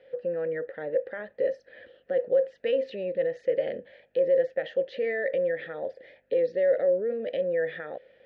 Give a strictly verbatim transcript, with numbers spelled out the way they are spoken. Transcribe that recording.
working on your private practice. Like, what space are you going to sit in? Is it a special chair in your house? Is there a room in your house?